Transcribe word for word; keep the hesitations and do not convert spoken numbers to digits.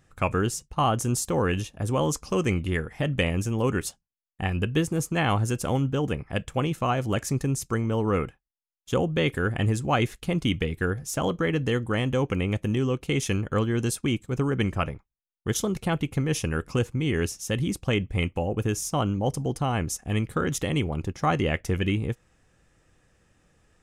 covers, pods, and storage, as well as clothing gear, headbands, and loaders. And the business now has its own building at twenty-five Lexington Spring Mill Road. Joel Baker and his wife, Kenty Baker, celebrated their grand opening at the new location earlier this week with a ribbon cutting. Richland County Commissioner Cliff Mears said he's played paintball with his son multiple times and encouraged anyone to try the activity if